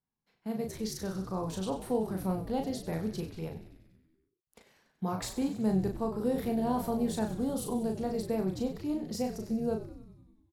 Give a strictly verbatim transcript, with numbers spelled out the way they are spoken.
Hij werd gisteren gekozen als opvolger van Gladys Berejiklian. Mark Speakman, de procureur-generaal van New South Wales onder Gladys Berejiklian, zegt dat de nieuwe